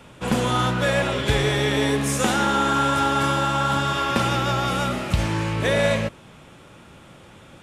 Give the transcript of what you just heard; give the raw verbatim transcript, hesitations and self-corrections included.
Tua bellezza